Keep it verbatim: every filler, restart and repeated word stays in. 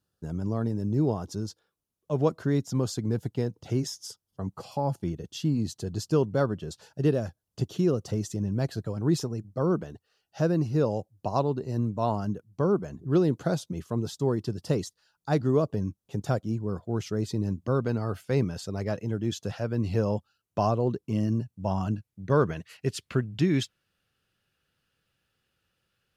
them and learning the nuances of what creates the most significant tastes, from coffee to cheese to distilled beverages. I did a tequila tasting in Mexico, and recently bourbon. Heaven Hill Bottled in Bond bourbon really impressed me from the story to the taste. I grew up in Kentucky, where horse racing and bourbon are famous, and I got introduced to Heaven Hill Bottled in Bond bourbon. It's produced